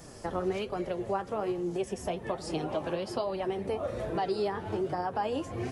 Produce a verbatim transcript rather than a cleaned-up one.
Error médico entre un cuatro y un dieciséis por ciento, pero eso obviamente varía en cada país.